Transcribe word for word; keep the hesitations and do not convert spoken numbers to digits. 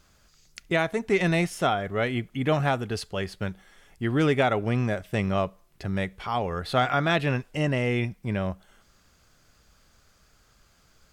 Yeah, I think the N A side, right? You you don't have the displacement. You really got to wing that thing up to make power. So I, I imagine an N A, you know,